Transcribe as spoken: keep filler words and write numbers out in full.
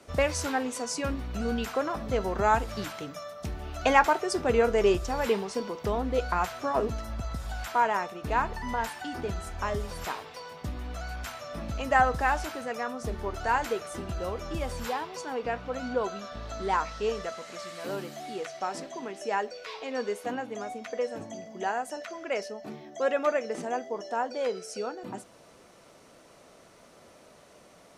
personalización y un icono de borrar ítem. En la parte superior derecha veremos el botón de Add Product para agregar más ítems al listado. En dado caso que salgamos del portal de exhibidor y decidamos navegar por el lobby, la agenda, patrocinadores y espacio comercial en donde están las demás empresas vinculadas al Congreso, podremos regresar al portal de edición.